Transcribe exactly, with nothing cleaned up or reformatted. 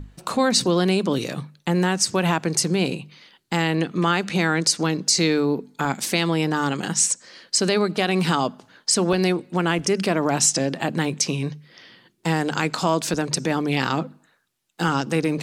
of course, will enable you. And that's what happened to me. And my parents went to uh, Family Anonymous. So they were getting help. So when they when I did get arrested at nineteen and I called for them to bail me out, uh, they didn't